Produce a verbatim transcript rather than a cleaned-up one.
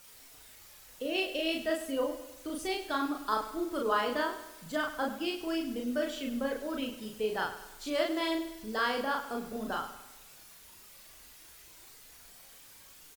एह् एह् दस्सेओ तुसें कम्म आपूं करोआए दा जां अग्गें कोई मिंबर शिंबर होरें कीते दा चेयरमैन लाए दा अग्गों दा।